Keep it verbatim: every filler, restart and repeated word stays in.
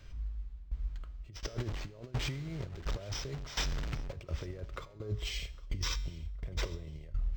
He studied theology and the classics at Lafayette College, Easton, Pennsylvania.